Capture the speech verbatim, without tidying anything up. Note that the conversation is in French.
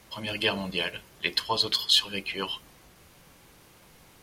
Première Guerre mondiale, les trois autres survécurent.